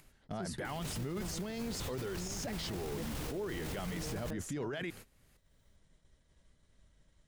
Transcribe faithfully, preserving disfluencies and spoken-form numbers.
Uh, and balanced mood swings, or there's sexual euphoria gummies to help you feel ready.